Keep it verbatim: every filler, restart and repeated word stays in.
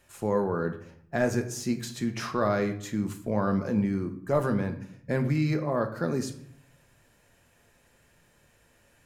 forward as it seeks to try to form a new government. And we are currently